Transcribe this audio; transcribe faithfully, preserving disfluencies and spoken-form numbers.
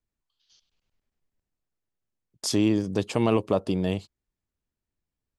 Sí, de hecho me lo platiné.